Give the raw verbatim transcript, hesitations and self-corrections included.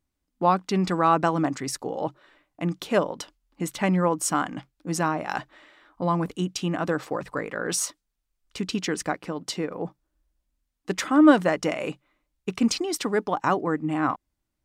walked into Robb Elementary School and killed his ten-year-old son, Uzziah, along with eighteen other fourth graders. Two teachers got killed, too. The trauma of that day, it continues to ripple outward now.